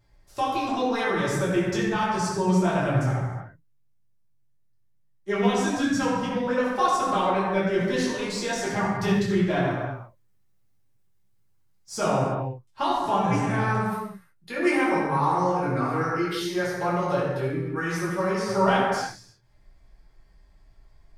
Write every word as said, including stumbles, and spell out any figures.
Fucking hilarious that they did not disclose that ahead of time. It wasn't until people made a fuss about it that the official H C S account did tweet that out. So, how fun is that? Didn't we have a model in another H C S bundle that didn't raise the price? Correct.